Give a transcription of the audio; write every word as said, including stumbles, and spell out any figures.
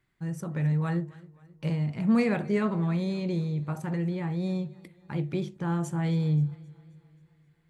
de eso, pero igual eh, es muy divertido como ir y pasar el día ahí. Hay pistas, hay